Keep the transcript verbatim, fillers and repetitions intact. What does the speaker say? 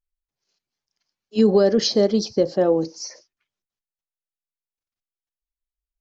Yugar ucerrig tafawet.